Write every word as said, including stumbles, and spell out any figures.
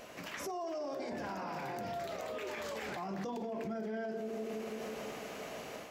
Szólógitár! A dobok mögött